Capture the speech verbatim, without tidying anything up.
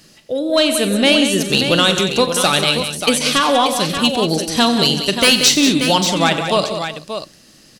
always amazes me when I do book signings is how often people will tell me that they too want to write a book.